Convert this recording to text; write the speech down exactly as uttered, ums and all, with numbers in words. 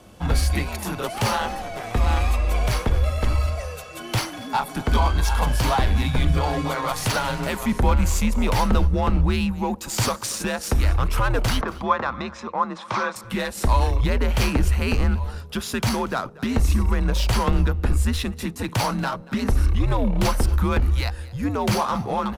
I'ma stick to the plan. After darkness comes light, yeah, you know where I stand. Everybody sees me on the one-way road to success. Yeah, I'm trying to be the boy that makes it on his first guess. Oh, yeah, the haters hating, just ignore that biz. You're in a stronger position to take on that biz. You know what's good, yeah, you know what I'm on.